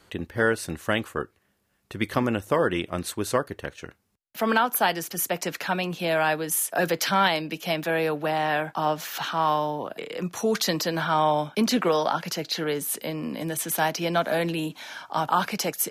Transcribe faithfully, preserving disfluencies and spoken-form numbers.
in Paris and Frankfurt to become an authority on Swiss architecture. From an outsider's perspective, coming here, I was, over time, became very aware of how important and how integral architecture is in, in the society. And not only are architects